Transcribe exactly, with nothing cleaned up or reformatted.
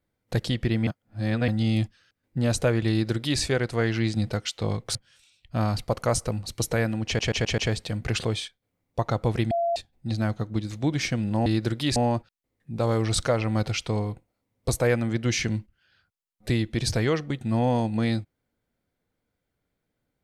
такие перемены, они не оставили и другие сферы твоей жизни, так что с подкастом, с постоянным участием пришлось пока повременить. Не знаю, как будет в будущем, но и другие. Но давай уже скажем это, что постоянным ведущим ты перестаешь быть, но мы